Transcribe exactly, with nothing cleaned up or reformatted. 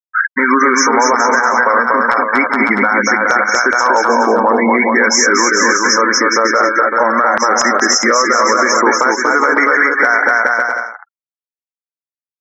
این روز به شما و همه همکارانتون تبریک میگیم به هر دست تعاون به عنوان یکی از سرور اقتصاد سیاسی در قانون اساسی بسیار در موردش صحبت شده، ولی